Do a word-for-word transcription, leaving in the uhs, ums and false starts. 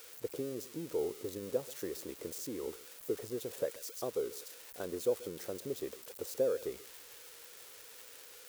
The king's evil is industriously concealed because it affects others and is often transmitted to posterity.